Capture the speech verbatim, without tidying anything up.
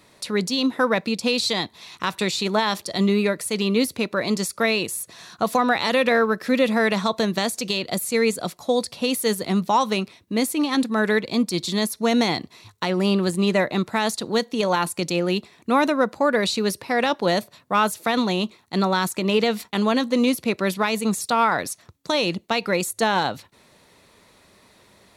to redeem her reputation after she left a New York City newspaper in disgrace. A former editor recruited her to help investigate a series of cold cases involving missing and murdered Indigenous women. Eileen was neither impressed with the Alaska Daily nor the reporter she was paired up with, Roz Friendly, an Alaska native and one of the newspaper's rising stars, played by Grace Dove.